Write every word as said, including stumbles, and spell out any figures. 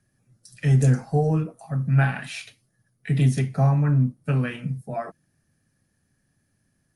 Either whole or mashed, it is a common filling for